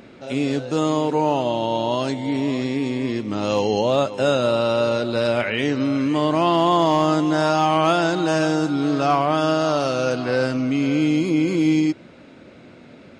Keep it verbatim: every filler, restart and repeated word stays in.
إبراهيم وآل عمران على العالمين.